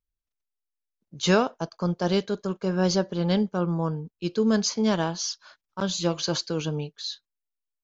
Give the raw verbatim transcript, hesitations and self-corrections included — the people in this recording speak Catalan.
Jo et contaré tot el que vaig aprenent pel món, i tu m'ensenyaràs els jocs dels teus amics.